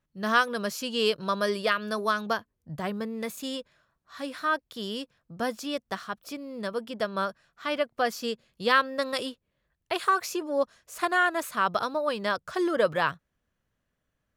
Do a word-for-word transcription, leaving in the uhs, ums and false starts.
ꯅꯍꯥꯛꯅ ꯃꯁꯤꯒꯤ ꯃꯃꯜ ꯌꯥꯝꯅ ꯋꯥꯡꯕ ꯗꯥꯏꯃꯟ ꯑꯁꯤ ꯑꯩꯍꯥꯛꯀꯤ ꯕꯖꯦꯠꯇ ꯍꯥꯞꯆꯤꯟꯅꯕꯒꯤꯗꯃꯛ ꯍꯥꯏꯔꯛꯄ ꯑꯁꯤ ꯌꯥꯝꯅ ꯉꯛꯏ ! ꯑꯩꯍꯥꯛ ꯁꯤꯕꯨ ꯁꯅꯥꯅ ꯁꯥꯕ ꯑꯃ ꯑꯣꯏꯅ ꯈꯜꯂꯨꯔꯕ꯭ꯔꯥ?